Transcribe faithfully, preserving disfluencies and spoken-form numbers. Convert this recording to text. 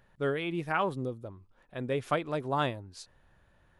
There are eighty thousand of them, and they fight like lions.